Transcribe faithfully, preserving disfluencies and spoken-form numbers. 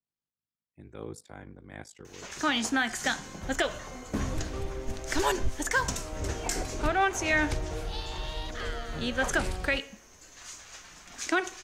In those times, the master was... Come on, you smell like skunk. Let's go. Come on, let's go. Hold on, Sierra. Eve, let's go. Great. Come on.